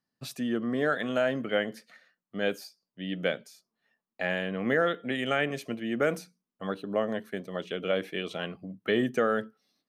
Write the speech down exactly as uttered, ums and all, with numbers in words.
die je meer in lijn brengt met wie je bent. En hoe meer er in lijn is met wie je bent en wat je belangrijk vindt en wat jouw drijfveren zijn, hoe beter